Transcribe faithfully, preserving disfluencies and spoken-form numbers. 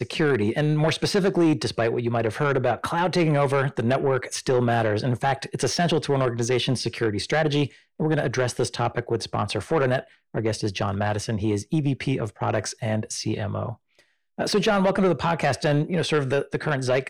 security. And more specifically, despite what you might have heard about cloud taking over, the network still matters. In fact, it's essential to an organization's security strategy. And we're going to address this topic with sponsor Fortinet. Our guest is John Maddison. He is E V P of Products and C M O. Uh, so John, welcome to the podcast. And, you know, sort of the, the current